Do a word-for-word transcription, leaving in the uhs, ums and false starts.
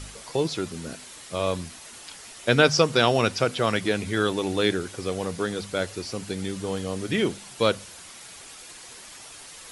closer than that. Um, and that's something I want to touch on again here a little later, because I want to bring us back to something new going on with you. But